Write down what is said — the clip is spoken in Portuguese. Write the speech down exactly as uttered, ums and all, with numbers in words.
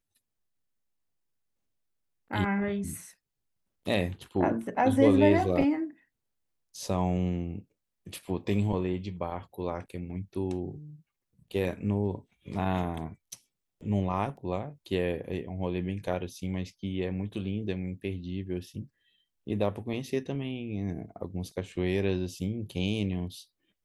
E Ah, mas é, tipo, às, às os vezes vale rolês a lá pena. são, tipo, tem rolê de barco lá que é muito, que é no, na, num lago lá, que é, é um rolê bem caro assim, mas que é muito lindo, é muito imperdível assim. E dá para conhecer também eh, algumas cachoeiras assim, canyons.